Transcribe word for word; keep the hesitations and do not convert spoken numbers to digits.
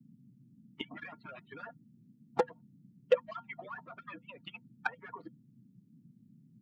Impressionante, né? Bom, eu acho que com essa presencinha aqui, a gente vai conseguir